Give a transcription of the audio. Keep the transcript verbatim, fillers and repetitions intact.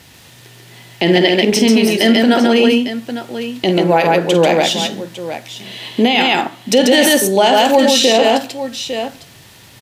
And then it, and continues, it continues infinitely, infinitely in the rightward direction. direction. Now, did this leftward shift, shift